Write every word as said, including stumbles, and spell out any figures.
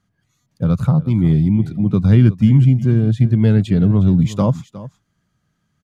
Ja, dat gaat niet meer. Je moet, moet dat hele team zien te, zien te managen en ook nog heel die staf.